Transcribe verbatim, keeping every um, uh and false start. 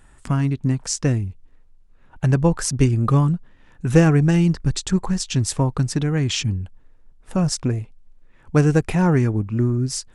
find it next day. And the box being gone, there remained but two questions for consideration. Firstly, whether the carrier would lose